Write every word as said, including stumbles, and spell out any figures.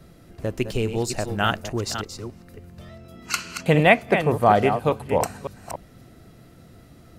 that the cables have not twisted. Connect the provided hook bar.